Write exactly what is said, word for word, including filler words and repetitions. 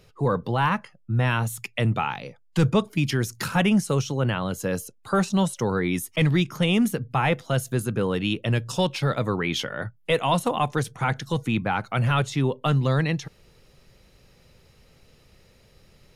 who are Black, Mask, and Bi. The book features cutting social analysis, personal stories, and reclaims bi plus visibility in a culture of erasure. It also offers practical feedback on how to unlearn and